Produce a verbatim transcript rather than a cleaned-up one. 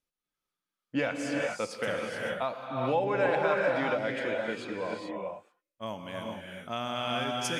Yes, yes, that's fair. That's fair. Uh, what would I have to do to actually piss you off? Oh man, oh, man. Uh, I'd say